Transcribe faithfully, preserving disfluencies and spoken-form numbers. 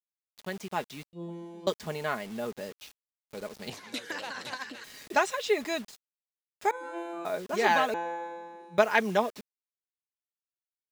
twenty-five. Do you look twenty-nine? No, bitch. So that was me. That's actually a good... That's yeah, a valid... but I'm not...